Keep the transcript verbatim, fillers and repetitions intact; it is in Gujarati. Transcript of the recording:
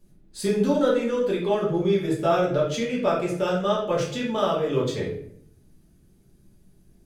સિંધુ નદીનો ત્રિકોણભૂમિ વિસ્તાર દક્ષિણી પાકિસ્તાનમાં પશ્ચિમમાં આવેલો છે.